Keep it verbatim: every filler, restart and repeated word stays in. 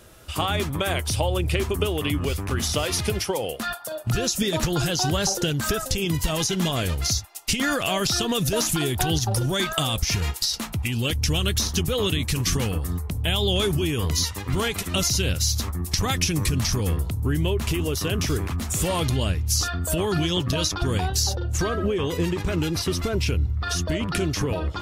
High max hauling capability with precise control. This vehicle has less than fifteen thousand miles. Here are some of this vehicle's great options: electronic stability control, alloy wheels, brake assist, traction control, remote keyless entry, fog lights, four-wheel disc brakes, front wheel independent suspension, speed control.